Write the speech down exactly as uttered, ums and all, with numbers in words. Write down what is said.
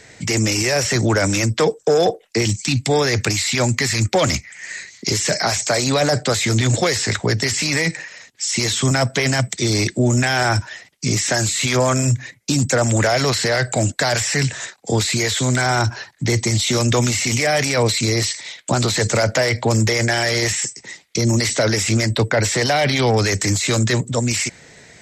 de medida de aseguramiento o el tipo de prisión que se impone. Es, hasta ahí va la actuación de un juez. El juez decide si es una pena, eh, una eh, sanción intramural, o sea, con cárcel, o si es una detención domiciliaria, o si es cuando se trata de condena es en un establecimiento carcelario o detención de domiciliaria.